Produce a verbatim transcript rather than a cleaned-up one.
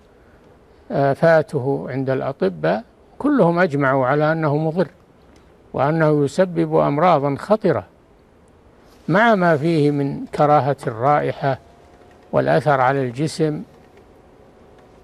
آفاته عند الأطباء كلهم أجمعوا على أنه مضر وأنه يسبب أمراضا خطرة، مع ما فيه من كراهة الرائحة والأثر على الجسم